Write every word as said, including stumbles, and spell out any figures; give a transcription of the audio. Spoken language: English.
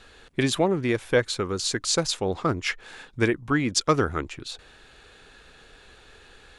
It is one of the effects of a successful hunch that it breeds other hunches.